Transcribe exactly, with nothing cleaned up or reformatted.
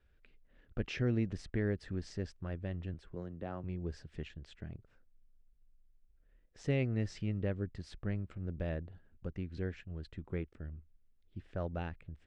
But surely the spirits who assist my vengeance will endow me with sufficient strength. Saying this, he endeavored to spring from the bed, but the exertion was too great for him. He fell back and